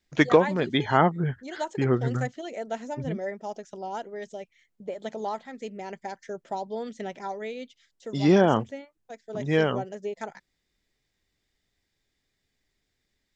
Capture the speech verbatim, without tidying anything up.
The Yeah, I do government, they feel like, have the, you know, that's a the good point because I argument. feel like it- that happens in Mhm. American politics a lot, where it's like they like a lot of times they manufacture problems and like outrage to run on Yeah, something, like for like to yeah. run, like they kind of